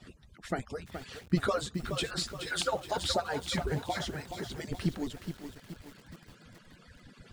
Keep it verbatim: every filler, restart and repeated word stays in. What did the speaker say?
frankly, because because there's, there's no upside to incarcerating as many people as people.